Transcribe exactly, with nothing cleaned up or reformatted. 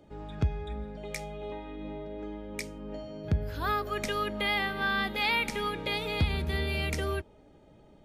ख्वाब टूटे वादे टूटे